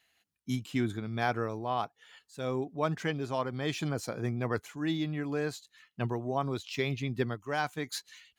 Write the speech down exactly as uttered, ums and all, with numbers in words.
E Q is going to matter a lot. So one trend is automation. That's, I think, number three in your list. Number one was changing demographics.